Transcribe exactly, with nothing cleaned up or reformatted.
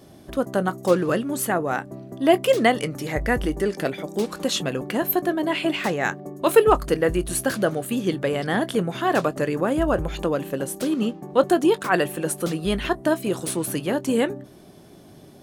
والتنقل والمساواة. لكن الانتهاكات لتلك الحقوق تشمل كافة مناحي الحياة، وفي الوقت الذي تستخدم فيه البيانات لمحاربة الرواية والمحتوى الفلسطيني والتضييق على الفلسطينيين حتى في خصوصياتهم،